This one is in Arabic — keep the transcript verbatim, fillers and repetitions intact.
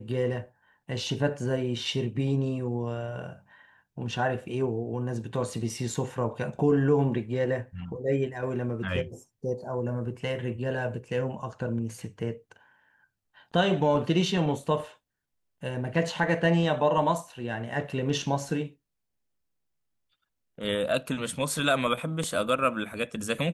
رجالة، الشيفات زي الشربيني و... ومش عارف ايه، والناس بتوع سي بي سي سفرة وكده كلهم رجالة. مم. قليل قوي لما بتلاقي ايوه. الستات، او لما بتلاقي الرجالة بتلاقيهم اكتر من الستات. طيب ما قلتليش يا مصطفى، آه، ما كانتش حاجة تانية بره مصر يعني، اكل مش مصري؟ إيه، اكل مش مصري، لا ما بحبش اجرب الحاجات اللي زي كده.